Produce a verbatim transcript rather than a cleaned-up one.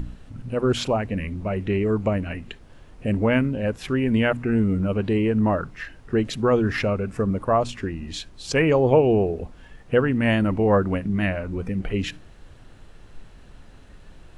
never slackening by day or by night. And when, at three in the afternoon of a day in March, Drake's brothers shouted from the cross-trees, "Sail ho!" every man aboard went mad with impatience.